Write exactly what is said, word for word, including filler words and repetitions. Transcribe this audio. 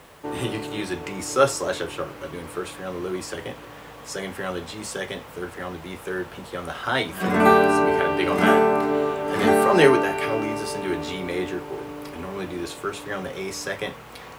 You can use a D sus slash F sharp by doing first finger on the low E second, second finger on the G second, third finger on the B third, pinky on the high E third. So we kind of dig on that. And then from there, with that kind of leads us into a G major chord. I normally do this first finger on the A second,